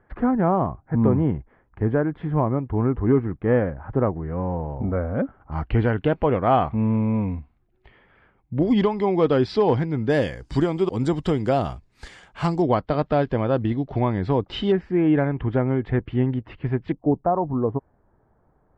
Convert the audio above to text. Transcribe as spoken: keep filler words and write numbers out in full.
어떻게 하냐 했더니 음. 계좌를 취소하면 돈을 돌려줄게 하더라고요. 네. 아, 계좌를 깨버려라. 음. 뭐 이런 경우가 다 있어 했는데 불현듯 언제부터인가 한국 왔다 갔다 할 때마다 미국 공항에서 티에스에이라는 도장을 제 비행기 티켓에 찍고 따로 불러서